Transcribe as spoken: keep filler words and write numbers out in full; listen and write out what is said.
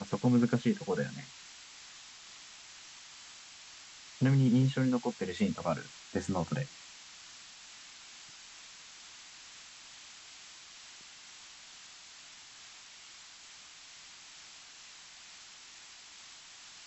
そこ難しいとこだよね。ちなみに印象に残ってるシーンとかある？デスノートで。